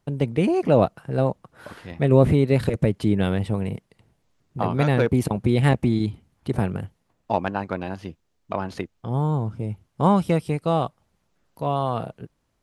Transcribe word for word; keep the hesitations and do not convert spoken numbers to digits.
มันเด็กๆแล้วอะแล้วโอเคไม่รู้ว่าพี่ได้เคยไปจีนมาไหมช่วงนี้อ๋อก็เคยไม่นานปีสองปีห้าปีที่ผ่านมาออกมานานกว่านั้นนะสิประมาณสิบอ๋อโอเคอ๋อโอเคโอเคก็ก็